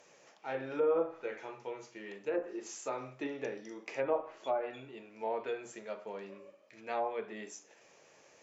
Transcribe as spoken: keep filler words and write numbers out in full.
I love the kampung Spirit. That is something that you cannot find in modern Singapore in nowadays.